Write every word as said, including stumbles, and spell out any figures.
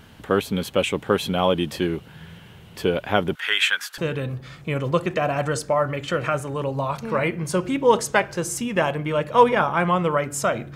person, a special personality to to have the patience to and you know to look at that address bar and make sure it has a little lock, yeah. right? And so people expect to see that and be like, oh yeah, I'm on the right site.